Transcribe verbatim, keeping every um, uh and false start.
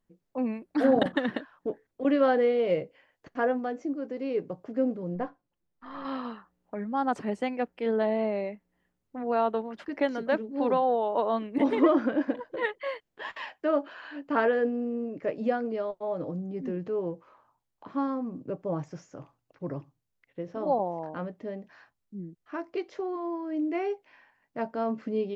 응. 어, 우- 우리 반에 다른 반 친구들이 막 구경도 온다? 얼마나 잘생겼길래. 뭐야, 너무 그치. 좋겠는데? 그리고, 부러워. 응. 또 다른, 그러니까 이 학년 응. 언니들도 한 몇 번 왔었어. 보러. 그래서 우와. 아무튼 응. 학기 초인데 약간 분위기가